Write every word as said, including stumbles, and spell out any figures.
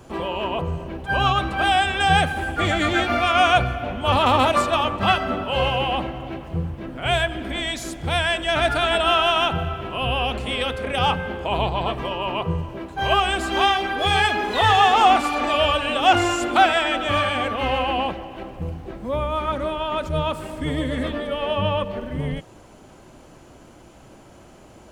Figlio